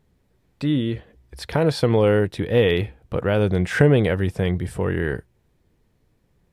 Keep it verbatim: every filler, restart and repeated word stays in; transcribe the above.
D, it's kind of similar to A, but rather than trimming everything before you're